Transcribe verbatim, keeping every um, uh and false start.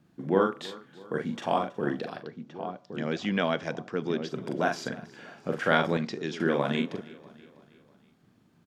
worked, where he taught, where he died. You know, as you know, I've had the privilege, the blessing of traveling to Israel on eight